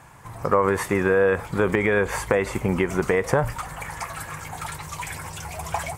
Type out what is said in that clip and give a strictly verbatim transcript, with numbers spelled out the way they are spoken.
but obviously the, the bigger space you can give, the better.